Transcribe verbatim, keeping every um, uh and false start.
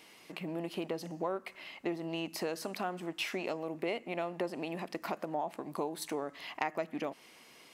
communicate doesn't work, there's a need to sometimes retreat a little bit. You know, doesn't mean you have to cut them off or ghost or act like you don't